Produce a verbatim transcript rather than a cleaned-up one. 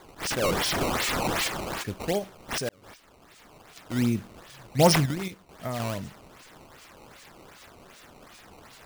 Какво? И може би а,